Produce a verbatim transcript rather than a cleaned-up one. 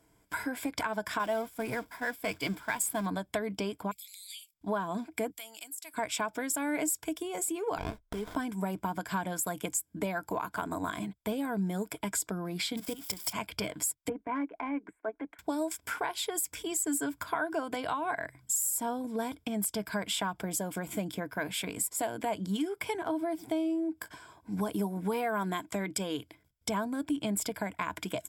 perfect avocado for your perfect impress them on the third date guacamole? Well, good thing Instacart shoppers are as picky as you are. They find ripe avocados like it's their guac on the line. They are milk expiration date detectives. They bag eggs like the twelve precious pieces of cargo they are. So let Instacart shoppers overthink your groceries so that you can overthink what you'll wear on that third date. Download the Instacart app to get